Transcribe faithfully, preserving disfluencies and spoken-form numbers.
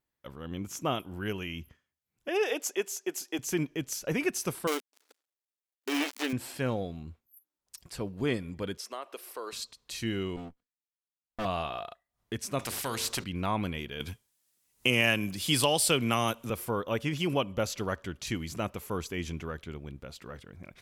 I mean, it's not really. It's it's it's it's in it's. I think it's the first Asian film to win, but it's not the first to. Uh, it's not the first to be nominated, and he's also not the first. Like he won Best Director too. He's not the first Asian director to win Best Director.